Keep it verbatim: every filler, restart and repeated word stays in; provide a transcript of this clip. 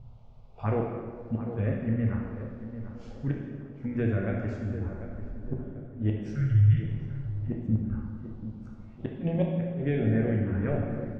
바로 목회입니다. 우리 중재자가 되십니다. 예수님이 있습니다. 예수님의 백의 은혜로 인하여